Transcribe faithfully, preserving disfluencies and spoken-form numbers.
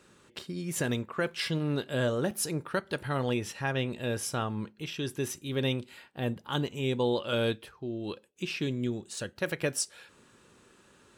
Keys and encryption. Uh, Let's Encrypt apparently is having uh, some issues this evening and unable uh, to issue new certificates.